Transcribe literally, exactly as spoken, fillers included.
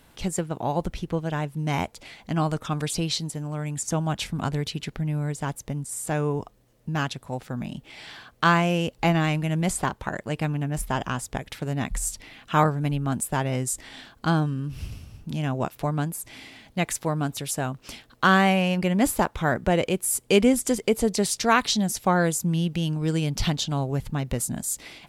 because of all the people that I've met and all the conversations and learning so much from other teacherpreneurs. That's been so magical for me. I, and I'm going to miss that part. Like I'm going to miss that aspect for the next however many months that is. Um, you know, what, four months, next four months or so. I'm going to miss that part, but it's, it is just, it's a distraction as far as me being really intentional with my business